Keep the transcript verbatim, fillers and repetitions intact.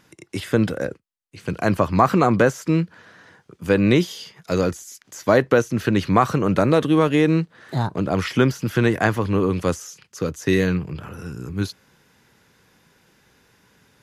ich finde ich find einfach machen am besten. Wenn nicht, also als zweitbesten finde ich machen und dann darüber reden. Ja. Und am schlimmsten finde ich einfach nur irgendwas zu erzählen und müsst